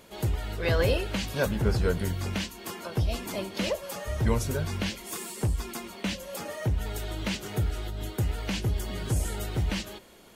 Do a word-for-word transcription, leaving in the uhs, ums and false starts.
Really? Yeah, because you are beautiful. Okay, thank you. You want to see that?